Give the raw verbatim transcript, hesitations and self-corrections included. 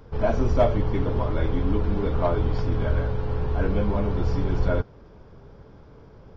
That's the stuff you think about. Like, you look into the crowd and you see that. And I remember one of the seniors started